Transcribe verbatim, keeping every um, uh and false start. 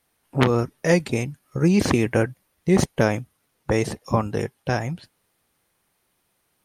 were again reseeded, this time based on their times.